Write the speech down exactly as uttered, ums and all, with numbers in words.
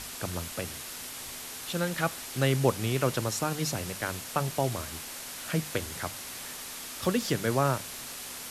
กำลังเป็นฉะนั้นครับในบทนี้เราจะมาสร้างนิสัยในการตั้งเป้าหมายให้เป็นครับเขาได้เขียนไว้ว่า